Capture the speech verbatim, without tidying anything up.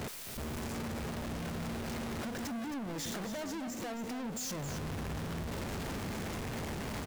Как ты думаешь, когда жизнь станет лучше?